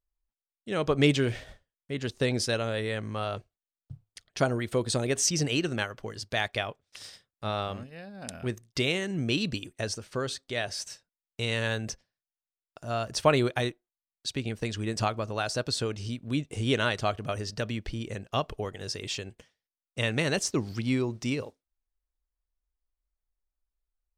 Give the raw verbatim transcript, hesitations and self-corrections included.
you know, but major, major things that I am uh, trying to refocus on. I guess season eight of the Matt Report is back out. Um, oh, yeah. With Dan Mabey as the first guest. And uh, it's funny, I speaking of things we didn't talk about the last episode, he we he and I talked about his W P and Up organization. And man, that's the real deal.